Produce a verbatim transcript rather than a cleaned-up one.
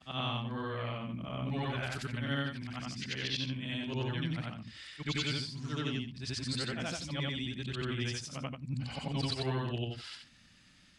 um, or um, uh, more African American concentration and lower income, which was really disconcerting. That's something the, the, the, the most horrible